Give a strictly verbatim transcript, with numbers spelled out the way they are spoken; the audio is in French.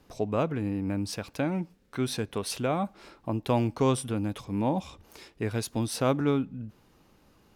probable et même certain que cet os-là, en tant qu'os d'un être mort, est responsable